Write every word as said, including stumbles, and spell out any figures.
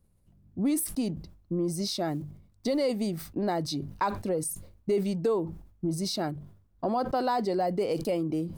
Wizkid musician, Genevieve Nnaji actress, Davido musician, Omotola Jolade Ekehinde